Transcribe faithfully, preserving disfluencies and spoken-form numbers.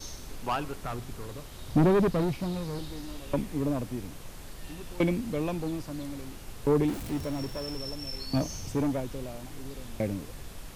Valve സ്ഥാപിച്ചിട്ടുള്ളത്. നിരവധി പരീക്ഷണങ്ങൾ ഇവിടെ നടത്തിയിരുന്നു. പോലും വെള്ളം പൊങ്ങുന്ന സമയങ്ങളിൽ റോഡിൽ ഈ പറഞ്ഞ അടിപ്പാതയിൽ വെള്ളം നിറയുന്ന സ്ഥിരം കാഴ്ചകളാണ് ഇതുവരെ ഉണ്ടായിരുന്നത്.